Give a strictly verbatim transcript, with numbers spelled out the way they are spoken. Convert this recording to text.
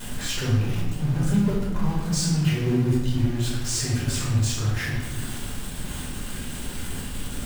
Exterminate nothing but the prophets and Jew with years of safest from destruction.